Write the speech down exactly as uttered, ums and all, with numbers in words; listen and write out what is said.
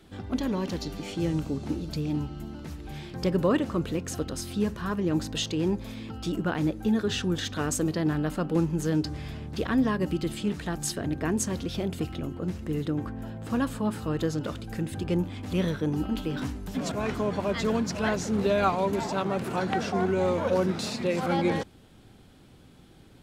und erläuterte die vielen guten Ideen. Der Gebäudekomplex wird aus vier Pavillons bestehen, die über eine innere Schulstraße miteinander verbunden sind. Die Anlage bietet viel Platz für eine ganzheitliche Entwicklung und Bildung. Voller Vorfreude sind auch die künftigen Lehrerinnen und Lehrer. Zwei Kooperationsklassen der August-Hermann-Francke-Schule und der Evangelischen